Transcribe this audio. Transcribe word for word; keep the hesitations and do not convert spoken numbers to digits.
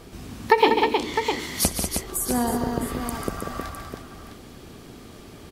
Okay. Okay. So